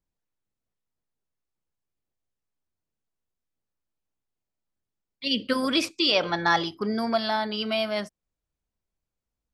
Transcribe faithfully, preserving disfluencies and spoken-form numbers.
नहीं, टूरिस्ट ही है मनाली, कुल्लू मनाली में वैसे।